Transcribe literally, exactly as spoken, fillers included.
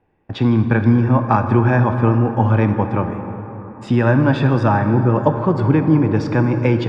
natáčením prvního a druhého filmu o Harrym Potterovi. Cílem našeho zájmu byl obchod s hudebními deskami H